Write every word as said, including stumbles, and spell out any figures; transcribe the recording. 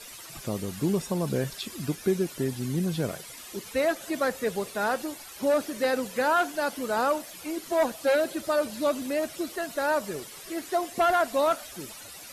Deputada Dula Salabert, do P D T de Minas Gerais. O texto que vai ser votado considera o gás natural importante para o desenvolvimento sustentável. Isso é um paradoxo.